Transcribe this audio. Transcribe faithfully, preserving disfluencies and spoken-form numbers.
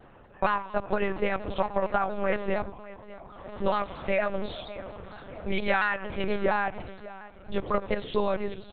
Passa, por exemplo, só para dar um exemplo, nós temos milhares e milhares de professores